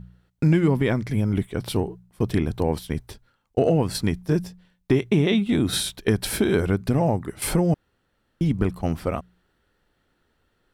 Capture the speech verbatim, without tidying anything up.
Nu har vi äntligen lyckats få till ett avsnitt. Och avsnittet, det är just ett föredrag från bibelkonferens.